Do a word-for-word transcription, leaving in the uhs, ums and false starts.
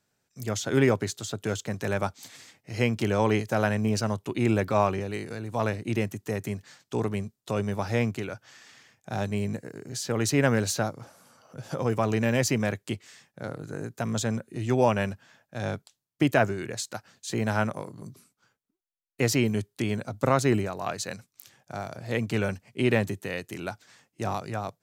jossa yliopistossa työskentelevä henkilö oli tällainen niin sanottu illegaali, eli, eli vale-identiteetin turvin toimiva henkilö, ää, niin se oli siinä mielessä oivallinen esimerkki ää, tämmöisen juonen ää, pitävyydestä. Siinähän esiinnyttiin brasilialaisen ää, henkilön identiteetillä ja, ja